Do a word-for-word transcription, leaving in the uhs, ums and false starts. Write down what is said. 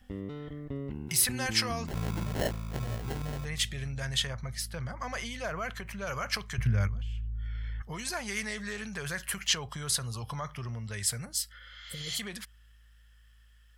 İsimler çoğaldı. Ben hiçbirinden de şey yapmak istemem. Ama iyiler var, kötüler var, çok kötüler var. O yüzden yayın evlerinde özellikle Türkçe okuyorsanız, okumak durumundaysanız takip edip